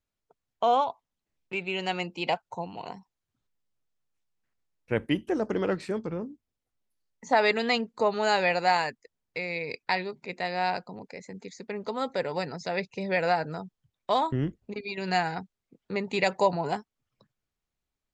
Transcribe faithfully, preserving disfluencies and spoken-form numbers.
o vivir una mentira cómoda. Repite la primera opción, perdón. Saber una incómoda verdad, eh, algo que te haga como que sentir súper incómodo, pero bueno, sabes que es verdad, ¿no? O ¿Mm? vivir una mentira cómoda.